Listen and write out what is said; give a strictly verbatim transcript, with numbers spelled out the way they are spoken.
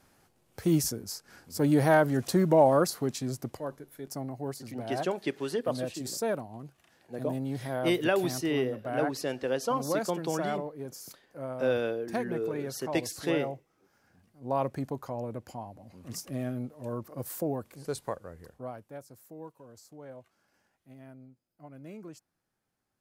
pieces. So you have your two bars, which is the part that fits on the horse's back. C'est une question qui est posée par ce film. Et là où c'est là où c'est intéressant, c'est quand on lit euh, le, cet extrait. A lot of people call it a pommel, and or a fork. It's this part right here. Right, that's a fork or a swell, and on an English.